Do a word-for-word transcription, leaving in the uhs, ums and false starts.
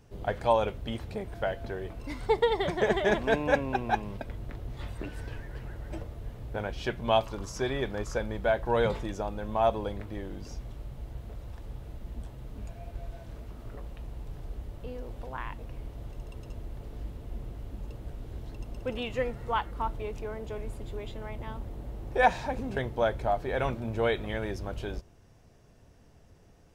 I call it a beefcake factory. mm. Then I ship them off to the city and they send me back royalties on their modeling dues. Ew, black. Would you drink black coffee if you were in Jody's situation right now? Yeah, I can drink black coffee. I don't enjoy it nearly as much as